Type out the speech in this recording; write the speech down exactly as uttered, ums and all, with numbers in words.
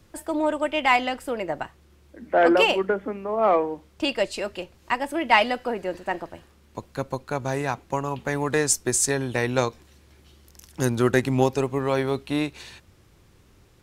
को मोर गोटे डायलॉग सुनी दबा डायलॉग गोटे सुन दो आ ठीक अछि ओके आकाश गोटे डायलॉग कहि दियो तो तांको पई पक्का पक्का भाई आपण पई गोटे स्पेशल डायलॉग जोटा कि मो तरफ रहिबो कि